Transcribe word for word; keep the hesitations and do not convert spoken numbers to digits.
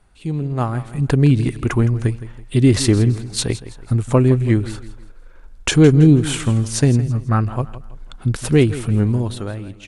Human life intermediate between the idiocy of infancy and the folly of youth, two removes from the sin of manhood, and three from remorse of age.